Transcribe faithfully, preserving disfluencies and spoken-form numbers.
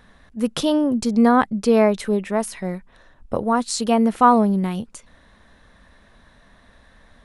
The king did not dare to address her, but watched again the following night.